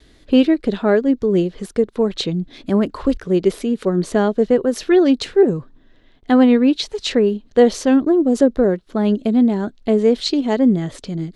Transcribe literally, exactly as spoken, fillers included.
Peter could hardly believe his good fortune, and went quickly to see for himself if it was really true. And when he reached the tree, there certainly was a bird flying in and out as if she had a nest in it.